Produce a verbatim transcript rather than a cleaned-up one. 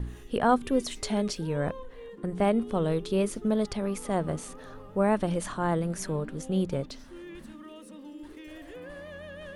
He afterwards returned to Europe and then followed years of military service wherever his hireling sword was needed.